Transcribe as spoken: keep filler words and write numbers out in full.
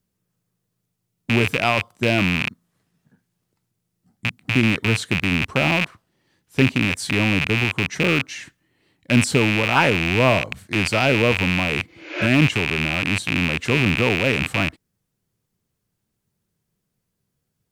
without them being at risk of being proud, thinking it's the only biblical church. And so what I love is I love when my grandchildren now, it used to be my children, go away and find